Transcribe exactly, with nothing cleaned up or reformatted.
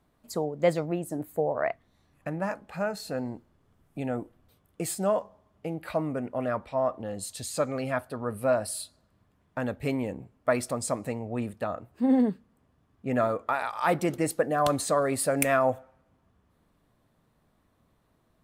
or there's a reason for it. And that person, you know, it's not incumbent on our partners to suddenly have to reverse an opinion based on something we've done. You know, I, I did this, but now I'm sorry, so now